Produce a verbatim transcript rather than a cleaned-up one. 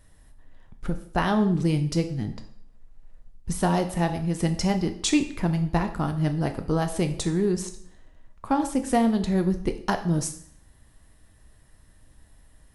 profoundly indignant. Besides having his intended treat coming back on him like a blessing to roost, cross-examined her with the utmost